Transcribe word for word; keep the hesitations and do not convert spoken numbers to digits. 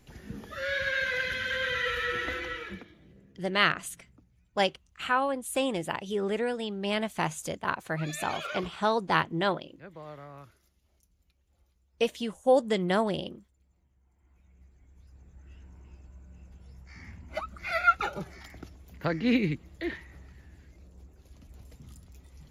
The mask. Like, how insane is that? He literally manifested that for himself and held that knowing. If you hold the knowing,